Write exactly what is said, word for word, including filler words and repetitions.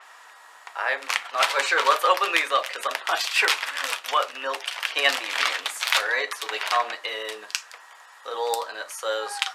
I'm not quite sure. Let's open these up, because I'm not sure what milk candy means. Alright, so they come in little, and it says